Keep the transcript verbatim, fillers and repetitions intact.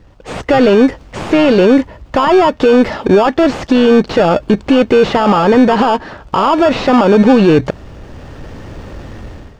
Sculling, selling, kayaking, water skiing च इत्येतेषाम् आनन्दः आवर्षम् अनुभूयेत।